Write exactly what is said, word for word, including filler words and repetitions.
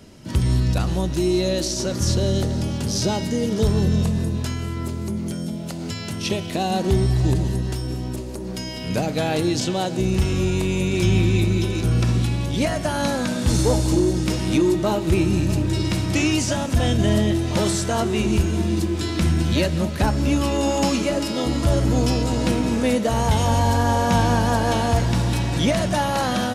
Tamo di je srce zadilo, čeka ruku da ga izvadi. Jedan boku ljubavi ti za mene ostavi, jednu kaplju, jednu mrvu mi daj. Jedan